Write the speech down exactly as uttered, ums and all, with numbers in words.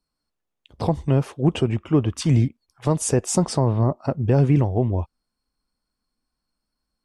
trente-neuf route du Clos de Tilly, vingt-sept, cinq cent vingt à Berville-en-Roumois